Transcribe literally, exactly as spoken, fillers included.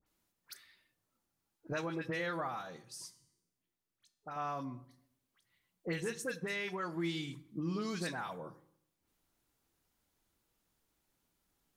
That when the day arrives, um, is this the day where we lose an hour?